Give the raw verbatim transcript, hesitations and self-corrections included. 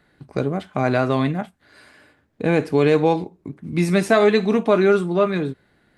var. Hala da oynar. Evet, voleybol biz mesela öyle grup arıyoruz, bulamıyoruz.